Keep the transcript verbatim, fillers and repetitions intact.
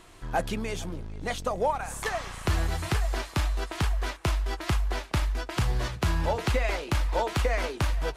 Aqui mesmo, nesta hora. Ok, ok.